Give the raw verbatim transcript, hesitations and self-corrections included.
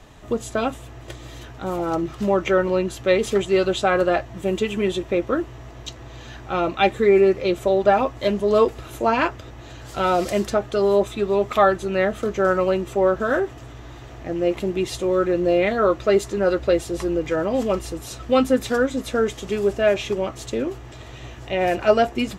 with stuff. Um, more journaling space. Here's the other side of that vintage music paper. Um, I created a fold-out envelope flap um, and tucked a little few little cards in there for journaling for her, and they can be stored in there or placed in other places in the journal. Once it's once it's hers, it's hers to do with as she wants to. And I left these